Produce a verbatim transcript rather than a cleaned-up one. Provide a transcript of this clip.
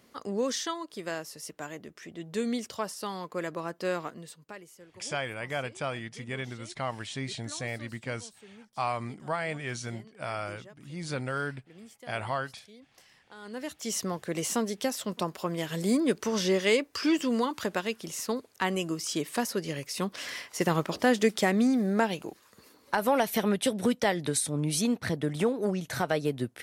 ou Auchan, qui va se séparer de plus de deux mille trois cents collaborateurs, ne sont pas les seuls groupes. Excited, I got to tell you, to get into this conversation, Sandy, because um, Ryan is an, uh, he's a nerd at heart. Un avertissement que les syndicats sont en première ligne pour gérer, plus ou moins préparés qu'ils sont à négocier face aux directions. C'est un reportage de Camille Marigot. Avant la fermeture brutale de son usine près de Lyon, où il travaillait depuis